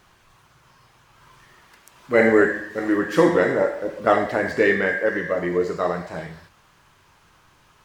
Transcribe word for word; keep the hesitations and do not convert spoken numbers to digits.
When, we're, when we were children, that, that Valentine's Day meant everybody was a Valentine.